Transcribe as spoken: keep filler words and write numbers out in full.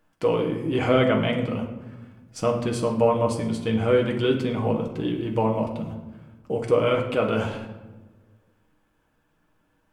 då i höga mängder. Samtidigt som barnmatsindustrin höjde gluteninnehållet i, i barnmaten. Och då ökade